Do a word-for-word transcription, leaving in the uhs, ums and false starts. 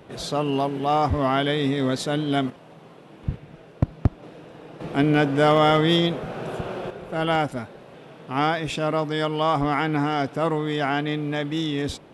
صلى الله عليه وسلم أن الدواوين ثلاثة. عائشة رضي الله عنها تروي عن النبي